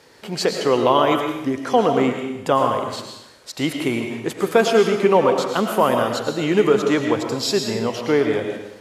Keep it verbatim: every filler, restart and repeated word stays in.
Banking sector alive, the economy dies. Steve Keen is Professor of Economics and Finance at the University of Western Sydney in Australia.